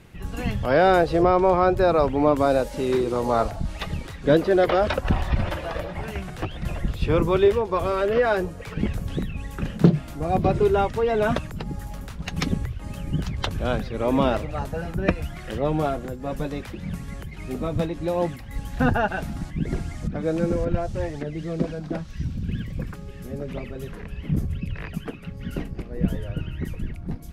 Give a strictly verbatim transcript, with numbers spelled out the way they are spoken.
Ayan, si Mama Hunter, oh, bumaba na si Romar. Gancho na ba? Sure boli mo, baka ano yan? Baka batula po yan, ha? Yan, si Romar. Si Romar, nagbabalik. Nagbabalik loob. Tagal na nawala ito eh, naligaw na ganda. Ngayon nagbabalik. Kaya yan.